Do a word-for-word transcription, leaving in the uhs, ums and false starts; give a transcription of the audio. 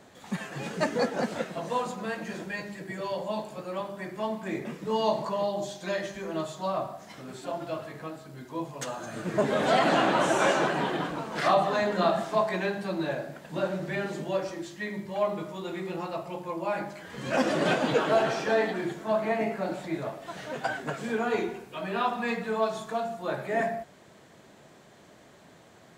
A bird's minge is meant to be all hog for the rumpy pumpy, no call stretched out on a slab. But there's some dirty cunts that would go for that. I've blamed that fucking internet, letting bairns watch extreme porn before they've even had a proper wank. That shite would fuck any cunt feeder. You're right. I mean, I've made the odd scud flick, eh?